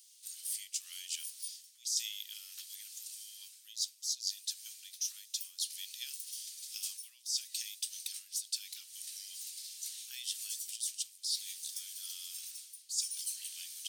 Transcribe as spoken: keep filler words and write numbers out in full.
for future Asia. We see uh, that we're going to put more resources into building trade ties with India. Uh, we're also keen to encourage the take-up of more Asian languages, which obviously include uh, subcontinent languages.